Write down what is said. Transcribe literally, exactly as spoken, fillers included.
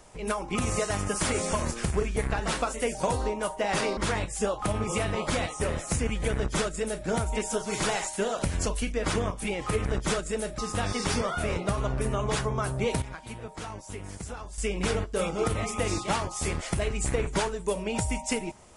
On these, yeah, that's the sick part. Whittier Khalifa, stay rolling up that in racks up. Homies, yeah, they gassed up. City of the drugs and the guns, this as we blast up. So keep it bumping. Big the drugs and the just got this jumping. All up and all over my dick. I keep it flossing, flossing. Hit up the hood and stay bouncing. Ladies, stay rolling with me, see titty.